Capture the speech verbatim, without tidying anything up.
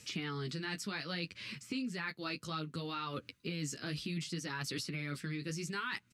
challenge. And that's why, like, seeing Zach Whitecloud go out is a huge disaster scenario for me because he's not